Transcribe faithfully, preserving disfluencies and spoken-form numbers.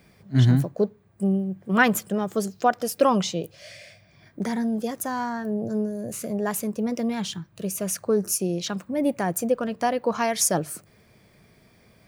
Uh-huh. Și am făcut, mindset-ul meu a fost foarte strong și... Dar în viața, în, la sentimente nu e așa. Trebuie să asculți și am făcut meditații de conectare cu higher self.